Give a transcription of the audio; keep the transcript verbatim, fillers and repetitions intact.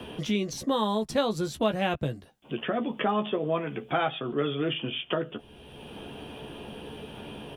Gene Small tells us what happened. The Tribal Council wanted to pass a resolution to start the